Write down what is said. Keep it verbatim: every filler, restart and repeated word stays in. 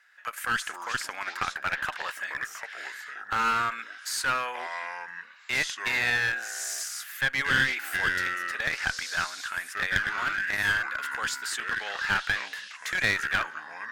But first, of course, I want to talk about a couple of things. Um, so, it is February fourteenth today. Happy Valentine's Day, everyone. And, of course, the Super Bowl happened two days ago.